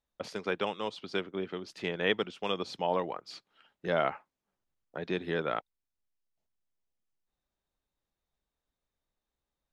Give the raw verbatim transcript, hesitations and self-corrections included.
things. I don't know specifically if it was T N A, but it's one of the smaller ones. Yeah, I did hear that.